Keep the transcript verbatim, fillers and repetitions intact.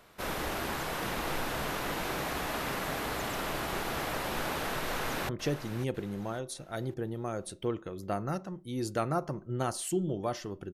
В чате не принимаются. Они принимаются только с донатом и с донатом на сумму вашего предложения.